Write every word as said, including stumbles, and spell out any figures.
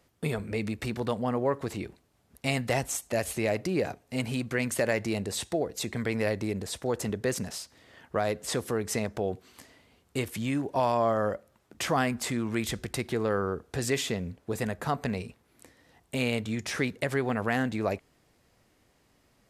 you know, maybe people don't want to work with you. And that's that's the idea. And he brings that idea into sports. You can bring that idea into sports, into business, right? So, for example, if you are trying to reach a particular position within a company and you treat everyone around you like